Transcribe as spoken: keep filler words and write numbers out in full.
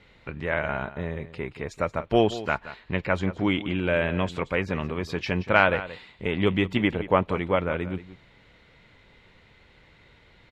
eh, che, che è stata posta nel caso in cui il nostro Paese non dovesse centrare eh, gli obiettivi per quanto riguarda la riduzione